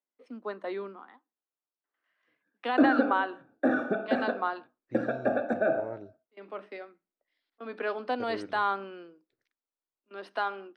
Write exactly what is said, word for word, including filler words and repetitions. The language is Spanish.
cincuenta y uno, ¿eh? Gana el mal. Gana el mal. cien por ciento. Bueno, mi pregunta no es tan... No es tan